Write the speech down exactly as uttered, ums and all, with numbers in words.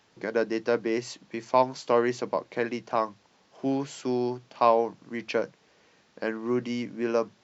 get a database, we found stories about Kelly Tang, Hu Tsu Tau Richard and Rudy William